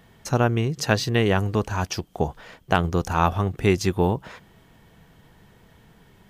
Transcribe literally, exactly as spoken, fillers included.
사람이 자신의 양도 다 죽고 땅도 다 황폐해지고